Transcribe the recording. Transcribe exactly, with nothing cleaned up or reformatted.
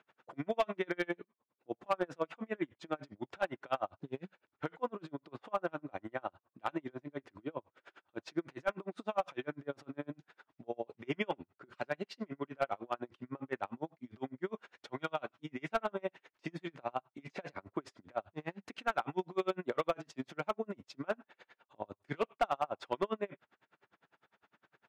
공모관계를 뭐 포함해서 혐의를 입증하지 못하니까 예. 별건으로 지금 또 소환을 하는 거 아니냐 나는 이런 생각이 들고요. 어, 지금 대장동 수사와 관련되어서는 뭐 네 명 그 가장 핵심 인물이다라고 하는 김만배, 남욱, 유동규, 정영아 이 네 사람의 진술이 다 일치하지 않고 있습니다. 예. 특히나 남욱은 여러 가지 진술을 하고는 있지만 어, 들었다 전원의